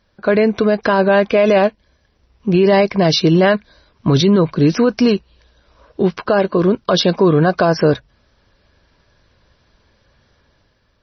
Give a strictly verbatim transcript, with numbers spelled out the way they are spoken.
कडेन तुवें कागाळ केल्यार गिरायक नाशिल्ल्यान म्हजी नोकरीच वतली. उपकार करून अशें करूं नाका, सर.